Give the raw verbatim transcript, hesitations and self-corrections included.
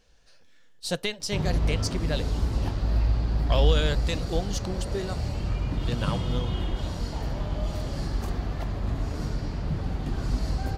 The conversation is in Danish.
Så den tænker jeg, den skal vi da lave. Ja. Og øh, den unge skuespiller, det er navnet.